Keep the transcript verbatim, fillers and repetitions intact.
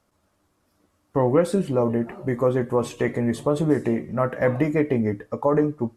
Progressives loved it because it was taking responsibility, not abdicating it, according to